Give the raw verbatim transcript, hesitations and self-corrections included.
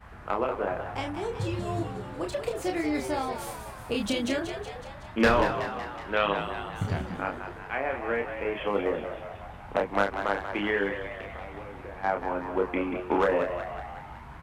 I love that. And would you, would you consider yourself a ginger? No, no. no. no. I, I have red facial hair. Like my, my beard, if I wanted to have one, would be red.